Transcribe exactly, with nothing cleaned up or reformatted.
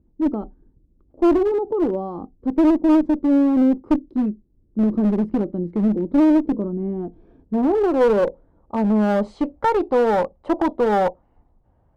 なんか、子供の頃は、タケノコの里のクッキーの感じが好きだったんですけど、なんか大人になってからね、なんだろう、あの、しっかりとチョコと